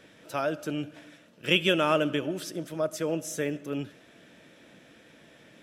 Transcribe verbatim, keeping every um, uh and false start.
teilten regionalen Berufsinformationszentren